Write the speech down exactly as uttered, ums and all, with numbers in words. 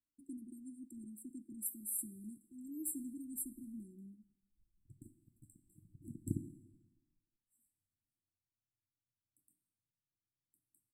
che la brava fotografica prestazione ha ogni suo libro dei suoi problemi.